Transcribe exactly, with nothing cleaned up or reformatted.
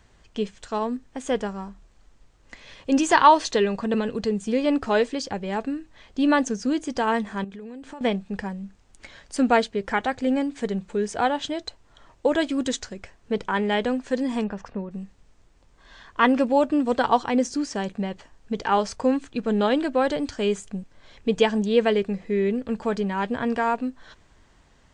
Giftraum et cetera. In dieser Ausstellung konnte man Utensilien käuflich erwerben, die man zu suizidalen Handlungen verwenden kann, zum Beispiel Cutterklingen für den Pulsaderschnitt oder Judestrick mit Anleitung für den Henkerknoten. Angeboten wurde auch eine Suicide Map mit Auskunft über neun Gebäude in Dresden, mit deren jeweiligen Höhen und Koordinatenangaben